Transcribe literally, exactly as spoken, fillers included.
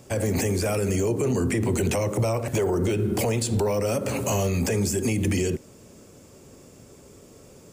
Having things out in the open where people can talk about. There were good points brought up on things that need to be